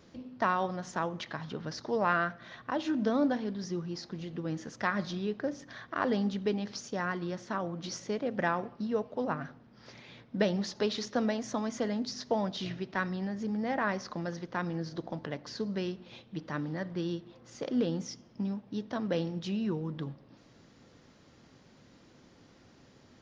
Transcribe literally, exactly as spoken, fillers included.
vital na saúde cardiovascular, ajudando a reduzir o risco de doenças cardíacas, além de beneficiar ali a saúde cerebral e ocular. Bem, os peixes também são excelentes fontes de vitaminas e minerais, como as vitaminas do complexo B, vitamina D, selênio e também de iodo.